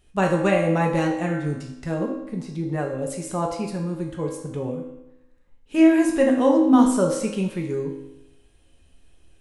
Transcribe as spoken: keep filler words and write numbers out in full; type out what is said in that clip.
By the way, my bel erudito, continued Nello as he saw Tito moving towards the door, here has been old Maso seeking for you.